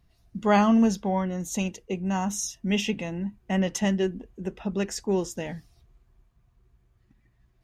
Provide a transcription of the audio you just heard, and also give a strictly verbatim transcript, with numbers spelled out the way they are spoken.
Brown was born in Saint Ignace, Michigan, and attended the public schools there.